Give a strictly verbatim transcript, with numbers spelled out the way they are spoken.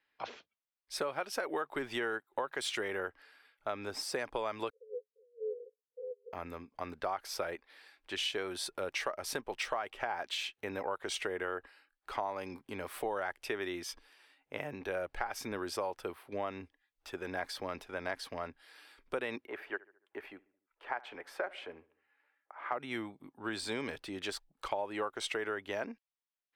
So how does that work with your orchestrator? Um, the sample I'm looking at on the on the docs site just shows a, try, a simple try catch in the orchestrator, calling you know four activities and uh, passing the result of one to the next one to the next one. But in, if you're if you catch an exception, how do you resume it? Do you just call the orchestrator again?